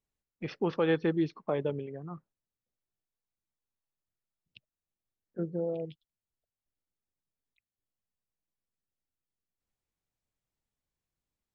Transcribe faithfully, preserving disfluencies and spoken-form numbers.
इस उस वजह से भी इसको फायदा मिल गया ना। क्योंकि